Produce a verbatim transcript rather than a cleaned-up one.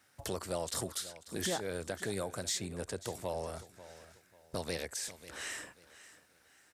wel het goed. Dus ja. uh, daar kun je ook aan zien dat het toch wel, uh, wel werkt.